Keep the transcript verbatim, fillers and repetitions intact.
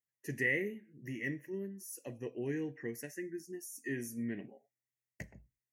Today, the influence of the oil processing business is minimal.